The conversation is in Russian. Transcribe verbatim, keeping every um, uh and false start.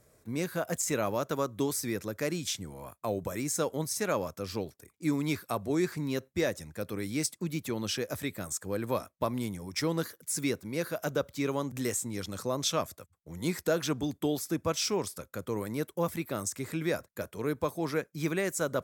Меха от сероватого до светло-коричневого, а у Бориса он серовато-желтый. И у них обоих нет пятен, которые есть у детенышей африканского льва. По мнению ученых, цвет меха адаптирован для снежных ландшафтов. У них также был толстый подшерсток, которого нет у африканских львят, который, похоже, является адаптацией